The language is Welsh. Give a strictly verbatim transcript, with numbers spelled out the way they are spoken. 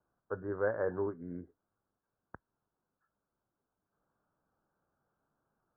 Ydy fe enw i?